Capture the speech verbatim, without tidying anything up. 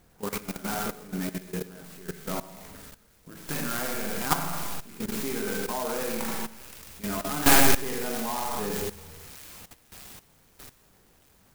portion of that and make a difference here. So we're sitting right at it now. You can see that it's already, you know, unagitated, unlocked.